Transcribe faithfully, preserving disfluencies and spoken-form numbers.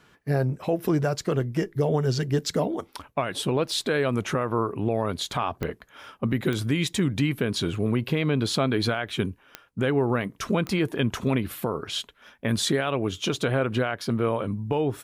And hopefully that's going to get going as it gets going. All right, so let's stay on the Trevor Lawrence topic, because these two defenses, when we came into Sunday's action, they were ranked twentieth and twenty-first, and Seattle was just ahead of Jacksonville, and both